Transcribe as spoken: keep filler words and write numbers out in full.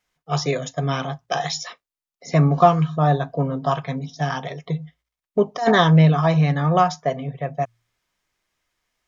asioista määrättäessä, sen mukaan lailla kun on tarkemmin säädelty. Mutta tänään meillä aiheena on lasten yhdenvertaisuus.